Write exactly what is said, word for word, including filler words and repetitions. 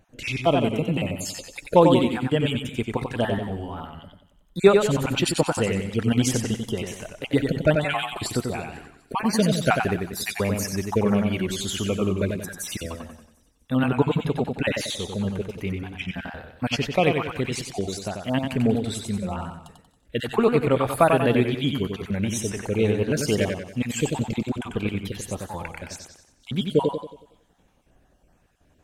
anticipare le tendenze e cogliere i cambiamenti che porterà il nuovo anno. Io sono Francesco Maselli, giornalista dell'Inchiesta, e vi accompagnerò in questo viaggio. Quali sono state le conseguenze del coronavirus sulla globalizzazione? È un argomento complesso, come potete immaginare, ma cercare qualche risposta è anche molto stimolante. Ed è quello che prova a fare Dario Di Vico, giornalista del Corriere della Sera, nel suo contributo per l'Inchiesta Forecast. Di Vico